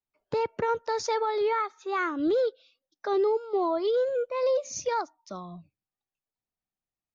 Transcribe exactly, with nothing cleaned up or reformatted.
De pronto se volvió hacia mí con un mohín delicioso.